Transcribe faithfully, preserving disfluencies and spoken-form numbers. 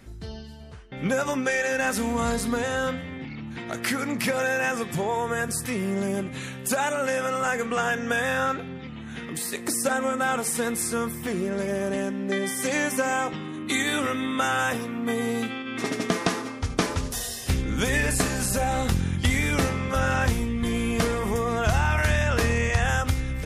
Never made it as a wise man, I couldn't cut it as a poor man stealing. Tired of living like a blind man, I'm sick aside without a sense of feeling. And this is how you remind me. This is how you remind me.